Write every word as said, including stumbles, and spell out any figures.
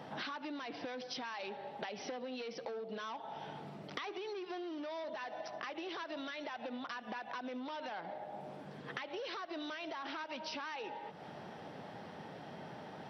having my first child, like seven years old now, I didn't even know that, I didn't have in mind that I'm a mother. I didn't have in mind that I have a child.